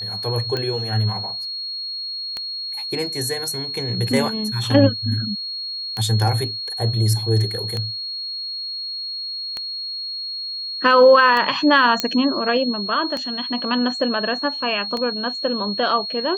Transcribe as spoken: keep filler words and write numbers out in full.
يعتبر كل يوم يعني مع بعض. احكي لي انت ازاي مثلا ممكن بتلاقي وقت امم حلو. عشان عشان تعرفي تقابلي صاحبتك او كده. هو احنا ساكنين قريب من بعض عشان احنا كمان نفس المدرسة، فيعتبر نفس المنطقة وكده.